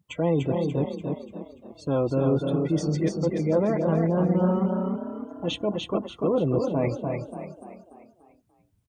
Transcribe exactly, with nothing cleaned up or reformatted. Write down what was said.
transistor. So those two pieces get put together, and then uh, I should be able to screw it in this thing.